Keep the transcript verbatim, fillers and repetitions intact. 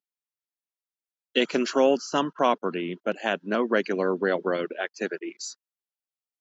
It controlled some property but had no regular railroad activities.